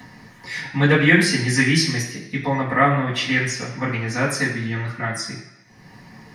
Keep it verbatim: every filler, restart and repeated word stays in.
Мы добьемся независимости и полноправного членства в Организации Объединенных Наций.